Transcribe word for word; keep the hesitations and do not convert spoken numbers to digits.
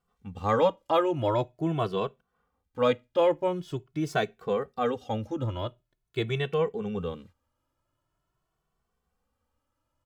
ভাৰত আৰু মৰক্কোৰ মাজত প্ৰত্যৰ্পণ চুক্তি স্বাক্ষৰ আৰু সংশোধনত কেবিনেটৰ অনুমোদন